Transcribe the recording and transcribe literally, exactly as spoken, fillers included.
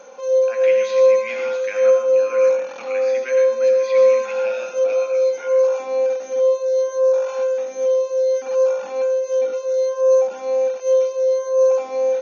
Aquellos individuos que han apoyado el evento reciben una edición limitada para del juego.